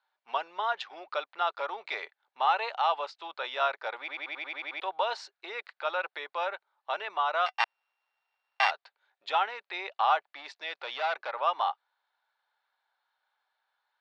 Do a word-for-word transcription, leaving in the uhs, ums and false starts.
મનમાં જ હું કલ્પના કરું કે મારે આ વસ્તુ તૈયાર કરવી તો બસ એક કલર પેપર અને મારા હાથ જાણે તે આર્ટ પીસને તૈયાર કરવામાં